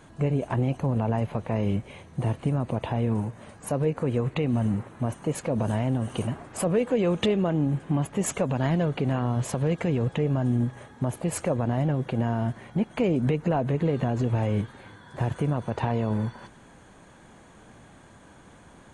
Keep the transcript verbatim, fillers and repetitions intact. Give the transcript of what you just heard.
गरी अनेकौं नलाई फकाए धरतीमा पठायो। सबैको एउटै मन मस्तिष्क बनाएनौ किन? सबैको एउटै मन मस्तिष्क बनाएनौ किन? सबैको एउटै मन मस्तिष्क बनाएनौ किन? निकै बेग्ला बेग्लै दाजुभाइ धरतीमा पठायौ।